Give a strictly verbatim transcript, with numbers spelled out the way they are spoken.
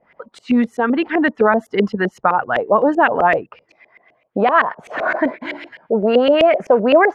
to somebody kind of thrust into the spotlight. What was that like? Yeah, we, so we were